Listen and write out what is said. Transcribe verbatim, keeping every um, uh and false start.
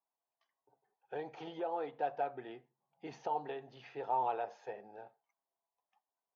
Un client est attablé et semble indifférent à la scène.